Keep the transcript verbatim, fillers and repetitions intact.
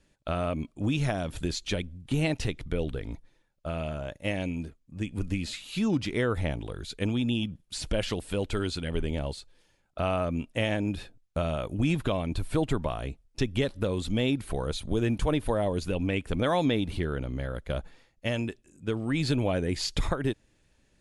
Um, we have this gigantic building uh, and the, with these huge air handlers, and we need special filters and everything else. Um, and uh, we've gone to FilterBuy to get those made for us. Within twenty-four hours, they'll make them. They're all made here in America. And the reason why they started